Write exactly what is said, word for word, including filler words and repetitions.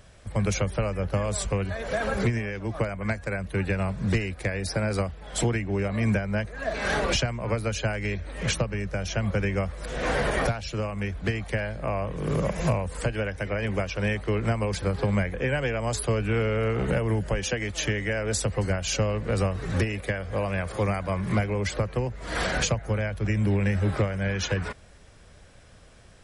Fontosabb feladata az, hogy minél előbb Ukrajnában megteremtődjön a béke, hiszen ez a szorigója mindennek, sem a gazdasági stabilitás, sem pedig a társadalmi béke a, a fegyvereknek a lenyugvása nélkül nem valósítható meg. Én remélem azt, hogy ö, európai segítséggel, összefogással ez a béke valamilyen formában megvalósítható, és akkor el tud indulni Ukrajna és egy